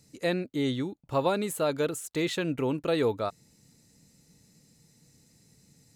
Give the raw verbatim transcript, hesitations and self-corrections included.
N AU Bhavanisagar station drone ಪ್ರಯೋಗ